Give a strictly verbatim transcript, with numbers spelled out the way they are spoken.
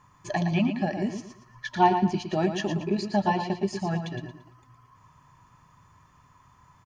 ein Lenker ist, streiten sich Deutsche und Österreicher bis heute.